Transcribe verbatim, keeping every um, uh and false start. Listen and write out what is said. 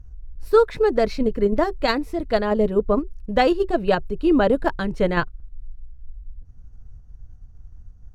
సూక్ష్మదర్శిని క్రింద క్యాన్సర్ కణాల రూపం దైహిక వ్యాప్తికి మరొక అంచనా.